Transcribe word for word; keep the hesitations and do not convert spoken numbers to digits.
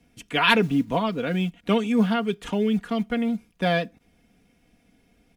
It's got to be bothered. I mean, don't you have a towing company that